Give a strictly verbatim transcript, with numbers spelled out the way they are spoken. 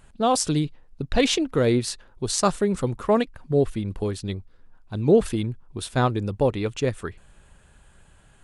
Lastly, the patient Graves was suffering from chronic morphine poisoning, and morphine was found in the body of Jeffrey.